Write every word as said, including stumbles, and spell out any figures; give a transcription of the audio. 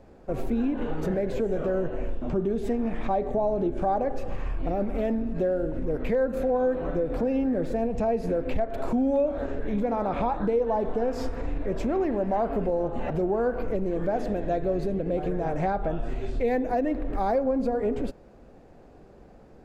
A feed to make sure that they're producing high quality product, um, and they're they're cared for, they're clean, they're sanitized, they're kept cool even on a hot day like this. It's really remarkable the work and the investment that goes into making that happen, and I think Iowans are interested.